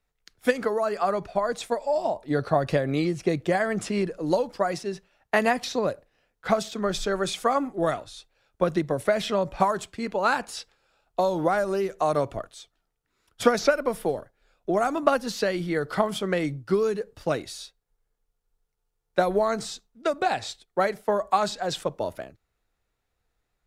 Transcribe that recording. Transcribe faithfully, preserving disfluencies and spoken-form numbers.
Think O'Reilly Auto Parts for all your car care needs. Get guaranteed low prices and excellent customer service from where else but the professional parts people at O'Reilly Auto Parts. So I said it before. What I'm about to say here comes from a good place that wants the best, right, for us as football fans.